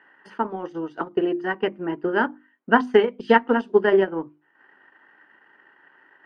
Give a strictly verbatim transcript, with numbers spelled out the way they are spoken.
famosos a utilitzar aquest mètode va ser Jacques l'Esbudellador.